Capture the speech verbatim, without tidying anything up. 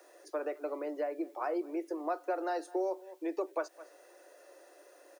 इस पर देखने को मिल जाएगी। भाई मिस मत करना इसको, नहीं तो